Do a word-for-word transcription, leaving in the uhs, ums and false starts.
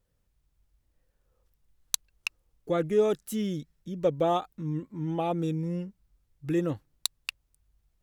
Kuageot ti i baba ma menu bleno.